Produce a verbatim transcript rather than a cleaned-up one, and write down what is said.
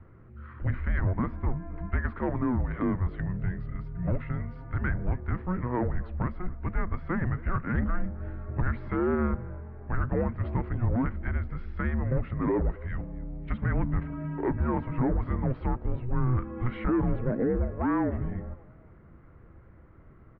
We feel. That's the biggest commonality we have as human beings is emotions. They may look different in how we express it, but they're the same. If you're angry, when you're sad, when you're going through stuff in your life, it is the same emotion that I would feel. Just may look different. I'll be honest with you, I was in those circles where the shadows were all around me.